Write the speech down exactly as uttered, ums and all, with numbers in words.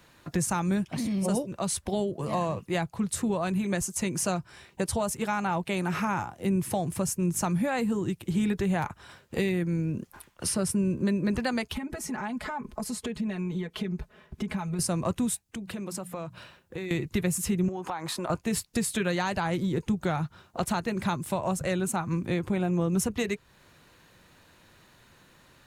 det samme. Og sprog, så sådan, og, sprog ja. og ja, kultur og en hel masse ting. Så jeg tror også, at Iran og afghaner har en form for sådan, samhørighed i hele det her. Øhm, så sådan, men, men det der med at kæmpe sin egen kamp, og så støtte hinanden i at kæmpe de kampe, som, og du, du kæmper så for øh, diversitet i modebranchen, og det, det støtter jeg dig i, at du gør, og tager den kamp for os alle sammen øh, på en eller anden måde. Men så bliver det